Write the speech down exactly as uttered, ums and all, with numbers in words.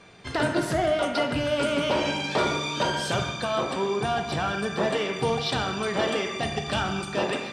तब से जगे सबका पूरा ध्यान धरे, वो शाम ढले तक काम करे।